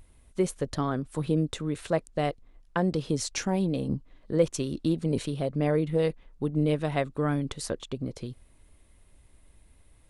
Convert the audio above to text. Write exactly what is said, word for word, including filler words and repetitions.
This the time for him to reflect that, under his training, Letty, even if he had married her, would never have grown to such dignity.